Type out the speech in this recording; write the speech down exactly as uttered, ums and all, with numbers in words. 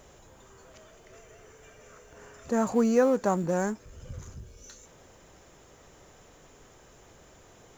Ты охуела там, да?